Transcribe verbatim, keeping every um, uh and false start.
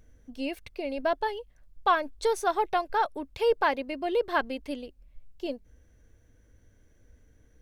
gift କିଣିବା ପାଇଁ ପାଞ୍ଚଶହ ଟଙ୍କା ଉଠେଇ ପାରିବି ବୋଲି ଭାବିଥିଲି, କିନ୍ତୁ